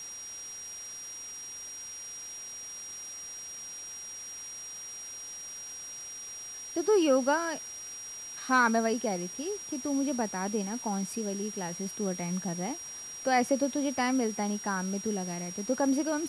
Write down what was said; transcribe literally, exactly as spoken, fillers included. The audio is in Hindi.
तो तू योगा हाँ, मैं वही कह रही थी कि तू मुझे बता देना कौन सी वाली क्लासेस तू अटेंड कर रहा है। तो ऐसे तो तुझे टाइम मिलता नहीं, काम में तू लगा रहता है, तो कम से कम